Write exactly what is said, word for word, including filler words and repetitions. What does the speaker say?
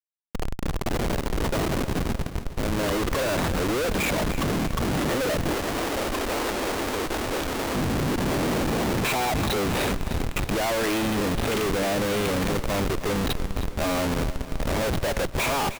And uh, we've got a, a workshop. Look at parts of Yari and Fedivani and all kinds of things. Um, and it's like a park.